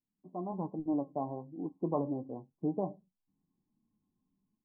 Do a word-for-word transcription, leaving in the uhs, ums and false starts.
समय घटने लगता है उसके बढ़ने से। ठीक है।